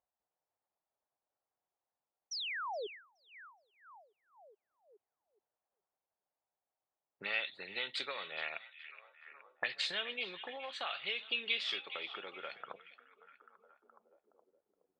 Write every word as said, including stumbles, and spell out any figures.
ね、全然違うね。え、ちなみに向こうのさ、平均月収とかいくらぐらいなの？